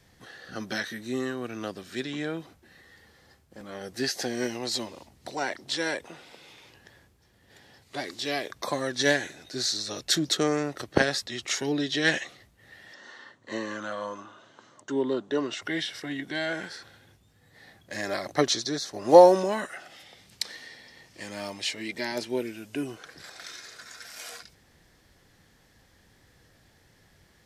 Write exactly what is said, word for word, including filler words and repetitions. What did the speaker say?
I'm back again with another video, and uh, this time I was on a blackjack, blackjack car jack. This is a two-ton capacity trolley jack, and um, do a little demonstration for you guys. And I purchased this from Walmart, and I'm gonna show you guys what it'll do.